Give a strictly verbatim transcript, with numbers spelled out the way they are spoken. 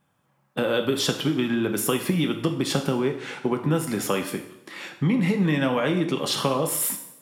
آآ بالشتوي بال بالصيفية بتضبّي شتوي وبتنزلي صيفي. مين هن نوعية الأشخاص